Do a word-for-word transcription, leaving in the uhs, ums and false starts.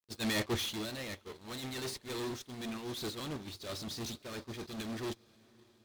zde mi jako šílený, jako oni měli skvělou už tu minulou sezónu, víš co, já jsem si říkal, jako, že to nemůžou